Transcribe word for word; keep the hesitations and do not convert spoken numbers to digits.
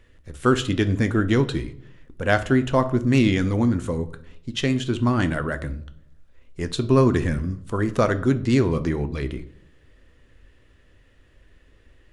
At first he didn't think her guilty, but after he talked with me and the womenfolk, he changed his mind, I reckon. It's a blow to him, for he thought a good deal of the old lady.